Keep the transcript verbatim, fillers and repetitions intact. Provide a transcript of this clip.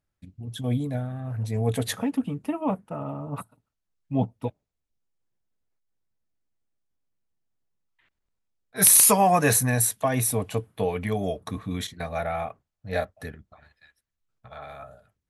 神保町いいなぁ。神保町近い時に行ってなかった。もっと。そうですね。スパイスをちょっと量を工夫しながらやってる感じです。あー